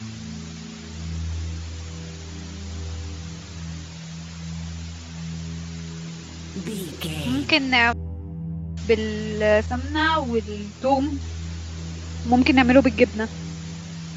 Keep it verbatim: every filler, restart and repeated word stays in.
ممكن نعمل بالسمنة والثوم، ممكن نعمله بالجبنة.